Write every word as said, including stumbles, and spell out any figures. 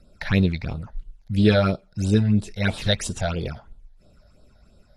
keine Veganer. Wir sind eher Flexitarier.